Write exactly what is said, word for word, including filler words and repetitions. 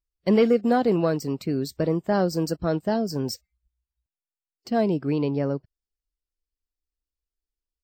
And they lived not in ones and twos, but in thousands upon thousands. Tiny green and yellow